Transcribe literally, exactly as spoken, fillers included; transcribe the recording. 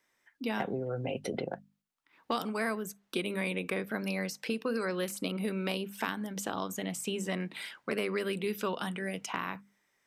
yeah. that we were made to do it. Well, and where I was getting ready to go from there is people who are listening who may find themselves in a season where they really do feel under attack.